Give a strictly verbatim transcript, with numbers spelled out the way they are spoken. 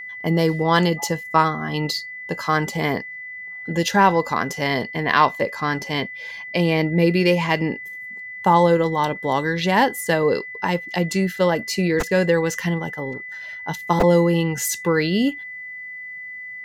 and they wanted to find the content, the travel content and the outfit content. And maybe they hadn't followed a lot of bloggers yet. So I I do feel like two years ago, there was kind of like a, a following spree.